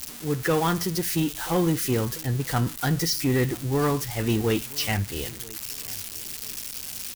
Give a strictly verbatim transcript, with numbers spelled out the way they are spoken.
would go on to defeat Holyfield and become undisputed World Heavyweight Champion.